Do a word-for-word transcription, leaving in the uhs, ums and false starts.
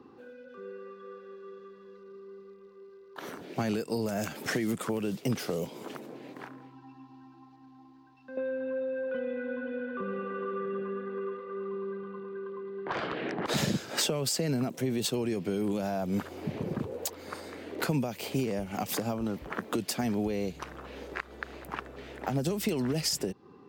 my little uh, pre-recorded intro. So I was saying in that previous audio boo, um, come back here after having a good time away, and I don't feel rested.